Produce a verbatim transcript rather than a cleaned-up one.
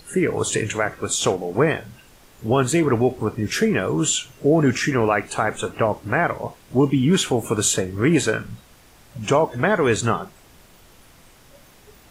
fields to interact with solar wind. Ones able to work with neutrinos, or neutrino-like types of dark matter, will be useful for the same reason. Dark matter is not